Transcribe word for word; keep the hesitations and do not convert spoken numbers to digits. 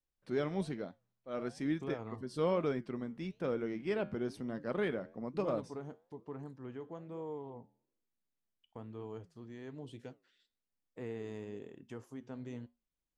estudiar música, para recibirte de Claro. profesor o de instrumentista o de lo que quieras, pero es una carrera, como Bueno, todas. por, ej- por, por ejemplo, yo cuando, cuando estudié música, eh, yo fui también.